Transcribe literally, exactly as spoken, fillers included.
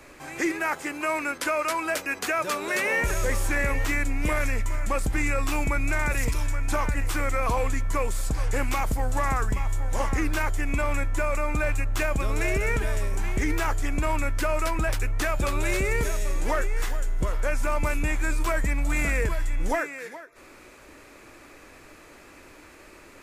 He knocking on the door, don't let the devil in. They say I'm getting money, must be Illuminati. Talking to the Holy Ghost in my Ferrari. He knocking on the door, don't let the devil in. He knocking on the door, don't let the devil in. Work, that's all my niggas working with. Work.